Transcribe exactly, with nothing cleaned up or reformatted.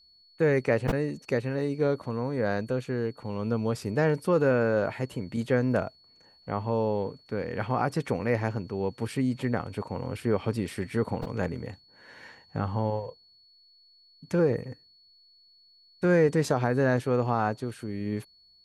对，改成了改成了一个恐龙园，都是恐龙的模型，但是做的还挺逼真的。然后对，然后而且种类还很多，不是一只两只恐龙，是有好几十只恐龙在里面。然后对对对，小孩子来说的话，就属于